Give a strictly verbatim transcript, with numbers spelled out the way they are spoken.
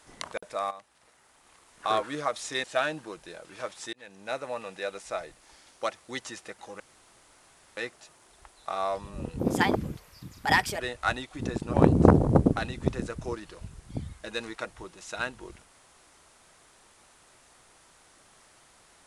that uh, uh, we have seen signboard there. We have seen another one on the other side, but which is the correct um, signboard? But actually, an equator is not a point. An equator is a corridor, and then we can put the signboard.